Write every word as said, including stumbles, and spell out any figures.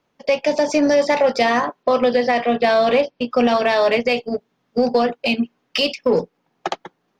La biblioteca está siendo desarrollada por los desarrolladores y colaboradores de Google en GitHub.